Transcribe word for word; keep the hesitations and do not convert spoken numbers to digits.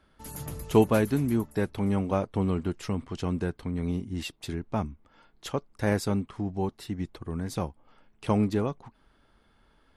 조 바이든 미국 대통령과 도널드 트럼프 전 대통령이 이십칠일 밤 첫 대선 후보 티비 토론에서 경제와 국